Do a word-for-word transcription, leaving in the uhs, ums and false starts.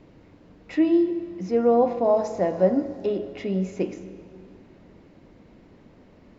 three zero four seven eight three six